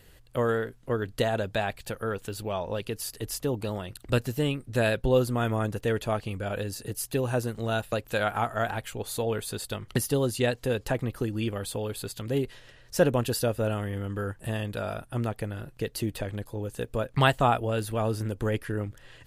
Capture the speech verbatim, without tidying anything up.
or or data back to Earth as well. Like it's it's still going. But the thing that blows my mind that they were talking about is it still hasn't left like the our, our actual solar system. It still is yet to technically leave our solar system. They said a bunch of stuff that I don't remember, and uh, I'm not going to get too technical with it. But my thought was, while I was in the break room